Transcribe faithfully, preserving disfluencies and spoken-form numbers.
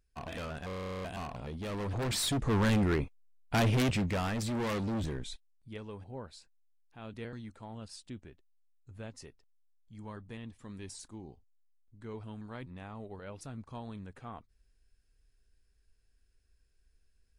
Uh, uh, Yellow Horse super angry. I hate you guys, you are losers. Yellow Horse. How dare you call us stupid? That's it. You are banned from this school. Go home right now or else I'm calling the cop.